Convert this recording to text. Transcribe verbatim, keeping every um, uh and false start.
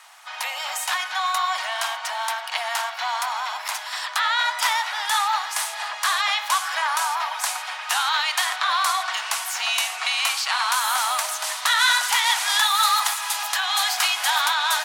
Bis ein neuer Tag erwacht, atemlos, einfach raus. Deine Augen ziehen mich aus.